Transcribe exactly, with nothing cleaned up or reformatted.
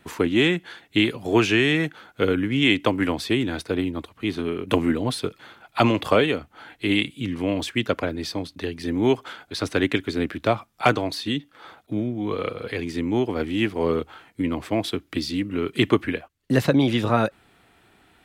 foyer. Et Roger, euh, lui, est ambulancier. Il a installé une entreprise d'ambulance à Montreuil. Et ils vont ensuite, après la naissance d'Éric Zemmour, s'installer quelques années plus tard à Drancy, où euh, Éric Zemmour va vivre une enfance paisible et populaire. La famille vivra